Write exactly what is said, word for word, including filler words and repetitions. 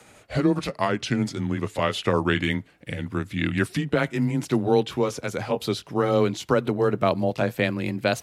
Head over to iTunes and leave a five-star rating and review. Your feedback, it means the world to us as it helps us grow and spread the word about multifamily investing.